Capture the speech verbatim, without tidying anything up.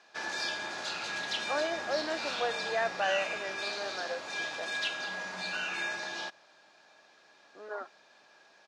Hoy, hoy no es un buen día para en el mundo de Marochita. No.